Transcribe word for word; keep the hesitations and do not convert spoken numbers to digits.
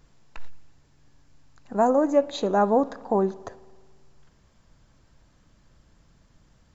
володя пчеловод кольт